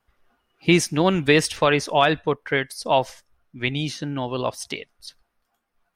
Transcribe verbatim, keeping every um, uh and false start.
He is known best for his oil portraits of Venetian nobles of state.